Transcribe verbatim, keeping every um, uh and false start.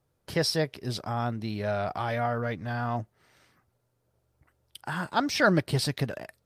Kissick is on the uh, I R right now. Uh, I'm sure McKissick could